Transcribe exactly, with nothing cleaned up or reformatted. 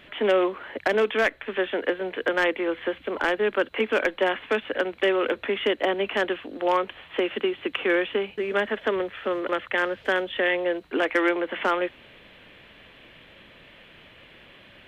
You know, I know direct provision isn't an ideal system either, but people are desperate and they will appreciate any kind of warmth, safety, security. You might have someone from Afghanistan sharing in like a room with a family